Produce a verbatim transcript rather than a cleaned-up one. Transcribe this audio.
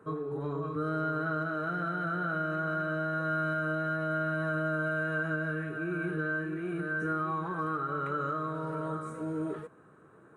قبائل لتعارفوا